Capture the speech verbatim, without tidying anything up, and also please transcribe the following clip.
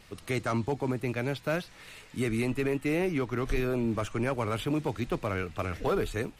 que tampoco meten canastas, y evidentemente yo creo que en Baskonia guardarse muy poquito para el, para el jueves, ¿eh?